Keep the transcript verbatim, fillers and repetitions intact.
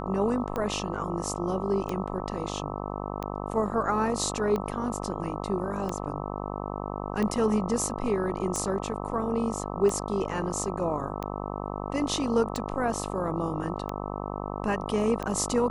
no impression on this lovely importation, for her eyes strayed constantly to her husband, until he disappeared in search of cronies, whiskey, and a cigar. Then she looked depressed for a moment, but gave a still